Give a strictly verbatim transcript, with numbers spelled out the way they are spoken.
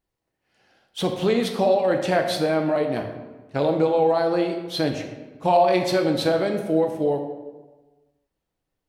So please call or text them right now. Tell them Bill O'Reilly sent you. Call eight seven seven, four four